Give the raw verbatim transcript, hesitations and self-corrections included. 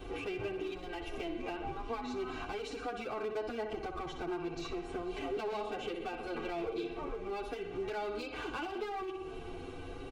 Przyjść wędliny na święta. No właśnie, a jeśli chodzi o rybę, to jakie to koszta nawet dzisiaj są? No łosoś jest bardzo drogi. Łosoś drogi, ale udało mi